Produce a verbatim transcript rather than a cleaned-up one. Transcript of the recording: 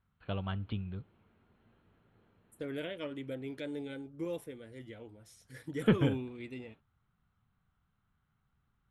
kalau mancing tuh. Sebenarnya kalau dibandingkan dengan golf ya mas, ya jauh mas, jauh itunya.